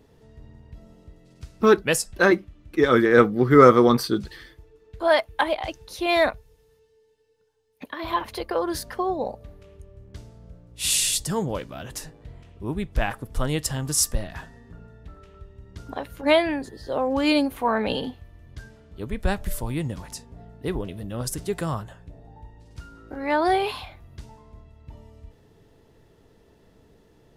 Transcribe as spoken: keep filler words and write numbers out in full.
But miss, I, you know, yeah, whoever wants to. But I, I can't. I have to go to school. Shh! Don't worry about it. We'll be back with plenty of time to spare. My friends are waiting for me. You'll be back before you know it. They won't even notice that you're gone. Really?